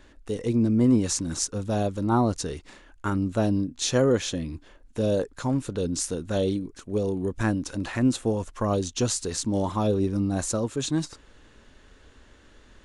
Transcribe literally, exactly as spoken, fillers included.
the ignominiousness of their venality, and then cherishing the confidence that they will repent and henceforth prize justice more highly than their selfishness.